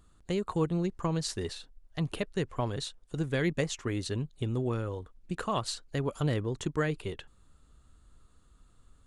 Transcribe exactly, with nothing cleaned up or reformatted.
They accordingly promised this, and kept their promise for the very best reason in the world, because they were unable to break it.